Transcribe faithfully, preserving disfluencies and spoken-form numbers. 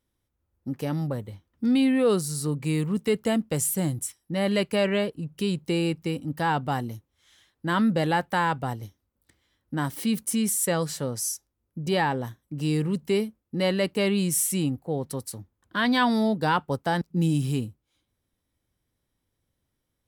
nke mgbede. Mmiri ozuzo ga-erute ten pasenti n'elekere iteghete nke abalị na mbelata abalị, na fifty Celsius dị ala ga-erute n'elekere isii nke ụtụtụ. Anyanwụ ga-apụta n'ihe